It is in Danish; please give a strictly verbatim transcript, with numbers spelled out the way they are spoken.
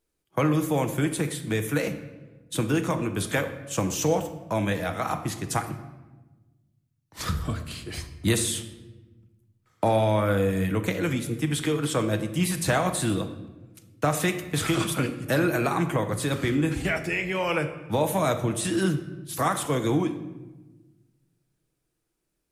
holdt ud foran Føtex med flag, som vedkommende beskrev som sort og med arabiske tegn. Okay. Yes. Og øh, lokalavisen, de beskriver det som, at i disse terrortider, der fik beskrivelsen alle alarmklokker til at bimle. Ja, det gjorde det. Hvorfor er politiet straks rykket ud?